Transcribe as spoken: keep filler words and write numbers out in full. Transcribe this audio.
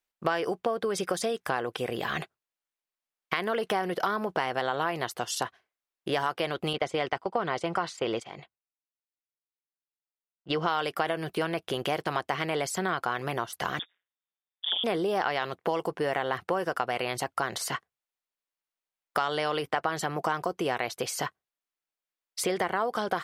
vai uppoutuisiko seikkailukirjaan. Hän oli käynyt aamupäivällä lainastossa ja hakenut niitä sieltä kokonaisen kassillisen. Juha oli kadonnut jonnekin kertomatta hänelle sanaakaan menostaan. Sinne lie ajanut polkupyörällä poikakaveriensa kanssa. Kalle oli tapansa mukaan kotiarestissa. Siltä raukalta